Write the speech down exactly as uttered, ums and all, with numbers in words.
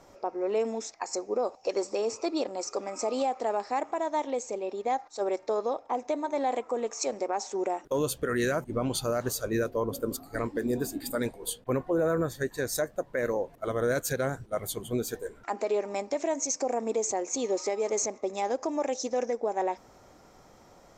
Pablo Lemus aseguró que desde este viernes comenzaría a trabajar para darle celeridad, sobre todo al tema de la recolección de basura. Todo es prioridad y vamos a darle salida a todos los temas que quedan pendientes y que están en curso. Pues no podría dar una fecha exacta, pero a la verdad será la resolución de ese tema. Anteriormente, Francisco Ramírez Salcido se había desempeñado como regidor de Guadalajara.